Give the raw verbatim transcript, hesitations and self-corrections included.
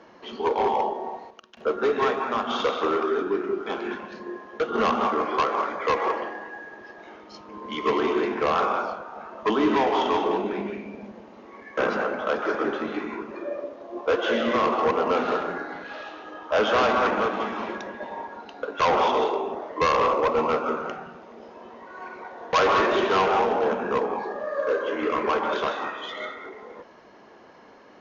for all, that they might not suffer if they would repent. Let not your heart be troubled. Ye believe in God, believe also in me. As I give unto you, that ye love one another, as I have loved you, that also love one another. By this shall all men know that ye are my disciples.